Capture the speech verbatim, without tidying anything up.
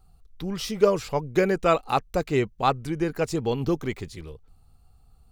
তুলসীগাও সজ্ঞানে তার আত্মাকে পাদ্রীদের কাছে বনধক রেখেছিল